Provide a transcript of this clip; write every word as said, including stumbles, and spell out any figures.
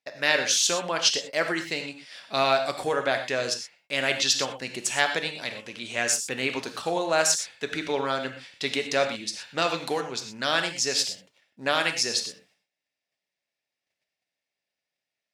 It matters so much to everything uh, a quarterback does, and I just don't think it's happening. I don't think he has been able to coalesce the people around him to get W's. Melvin Gordon was non-existent. Non-existent.